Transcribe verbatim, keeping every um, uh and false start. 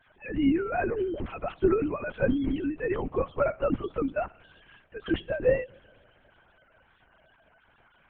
Elle a dit euh, allons à Barcelone voir la famille, on est allé en Corse, voilà plein de choses comme ça. Parce que je savais